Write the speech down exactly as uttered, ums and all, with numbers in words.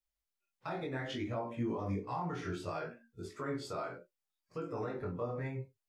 I can actually help you on the embouchure side, the strength side. Click the link above me